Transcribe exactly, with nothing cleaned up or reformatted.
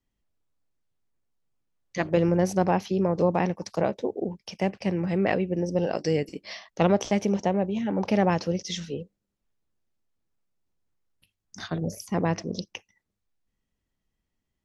طب بالمناسبة بقى في موضوع بقى أنا كنت قرأته والكتاب كان مهم قوي بالنسبة للقضية دي. طالما طلعتي مهتمة بيها ممكن أبعتهولك تشوفيه. خلاص هبعتهولك.